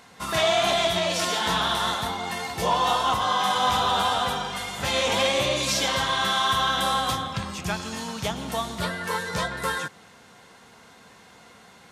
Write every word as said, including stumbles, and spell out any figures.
飞翔，我飞翔，去抓住阳光。